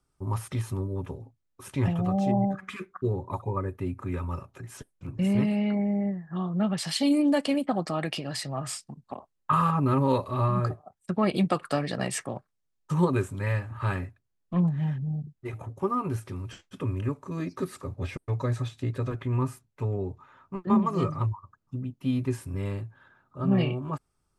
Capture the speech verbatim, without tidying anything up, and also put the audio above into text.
まあ、スキー、スノーボード好きな人たちがおー。結構憧れていく山だったりするんでえすね。えあ、なんか写真だけ見たことある気がします。なんか、ああ、なるほど。なんか、ああ、すごいインパクトあるじゃないですか。そうですね。はい。うんうんうん。で、ここなんですけども、ちょっと魅力いくつかご紹介させていただきますと、まあ、うんまず、あの、アクティビティですね。あの、はい。まあ